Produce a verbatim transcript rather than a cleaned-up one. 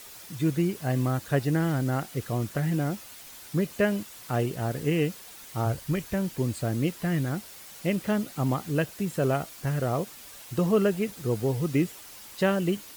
ᱡᱩᱫᱤ ᱟᱭᱢᱟ ᱠᱷᱟᱡᱱᱟ ᱟᱱᱟᱜ ᱮᱠᱟᱩᱱᱴ ᱛᱟᱦᱮᱱᱟ, ᱢᱤᱫᱴᱟᱝ ᱟᱭ ᱟᱨ ᱮ ᱟᱨ ᱢᱤᱫᱴᱟᱝ ᱯᱩᱱᱥᱟᱭ ᱢᱤᱛ ᱛᱟᱦᱮᱱᱟ, ᱮᱱᱠᱷᱟᱱ ᱟᱢᱟᱜ ᱞᱟᱹᱠᱛᱤ ᱥᱟᱞᱟᱜ ᱴᱟᱨᱦᱟᱣ ᱫᱚᱦᱚ ᱞᱟᱹᱜᱤᱫ ᱨᱚᱵᱚ ᱦᱩᱫᱤᱥ ᱪᱟᱞ ᱤᱪ